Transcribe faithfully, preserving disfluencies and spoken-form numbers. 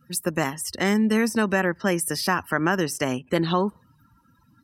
is the best, and there's no better place to shop for Mother's Day than Whole